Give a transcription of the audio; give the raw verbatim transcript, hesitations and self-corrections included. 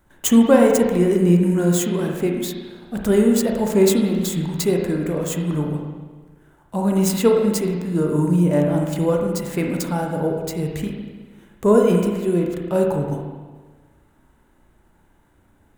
TUBA er etableret i nitten syvoghalvfems og drives af professionelle psykoterapeuter og psykologer. Organisationen tilbyder unge i alderen fjorten til femogtredive år terapi, både individuelt og i grupper.